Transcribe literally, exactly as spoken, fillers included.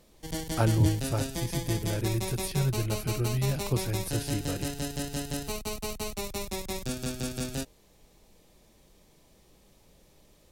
A lui infatti si deve la realizzazione della ferrovia Cosenza-Sipari.